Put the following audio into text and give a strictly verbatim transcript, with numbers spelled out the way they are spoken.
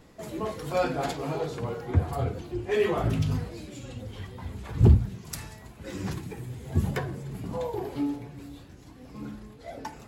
You must have heard that rehearsal hopefully at home. Anyway.